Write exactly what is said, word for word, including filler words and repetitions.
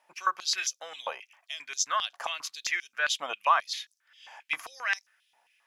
purposes only and does not constitute investment advice. Before acting